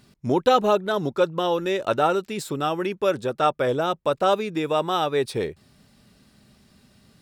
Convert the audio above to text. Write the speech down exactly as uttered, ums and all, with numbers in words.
મોટાભાગના મુકદ્દમાઓને અદાલતી સુનાવણી પર જતા પહેલા પતાવી દેવામાં આવે છે.